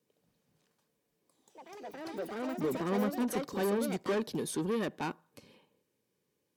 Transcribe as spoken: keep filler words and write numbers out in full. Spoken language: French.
Dans cette croyance du col qui ne s'ouvrirait pas,